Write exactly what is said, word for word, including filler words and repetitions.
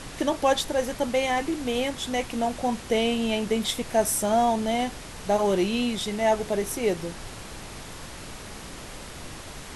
que não pode trazer também alimentos, né, que não contém a identificação, né, da origem, né, algo parecido.